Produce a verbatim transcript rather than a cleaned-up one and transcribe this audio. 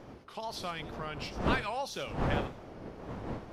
Call sign crunch. I also have